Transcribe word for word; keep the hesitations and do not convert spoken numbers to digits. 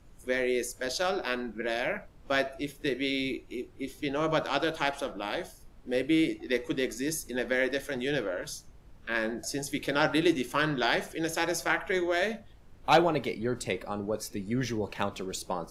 very special and rare. But if they be, if, if you know about other types of life, maybe they could exist in a very different universe. And since we cannot really define life in a satisfactory way, I want to get your take on what's the usual counter response